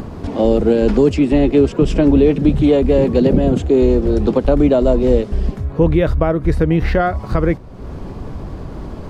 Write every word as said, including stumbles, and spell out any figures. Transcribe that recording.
और दो चीज़ें हैं कि उसको स्ट्रैंगुलेट भी किया गया है, गले में उसके दुपट्टा भी डाला गया है। होगी अखबारों की समीक्षा। खबरें